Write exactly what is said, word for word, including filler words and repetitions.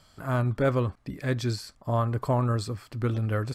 and bevel the edges on the corners of the building there.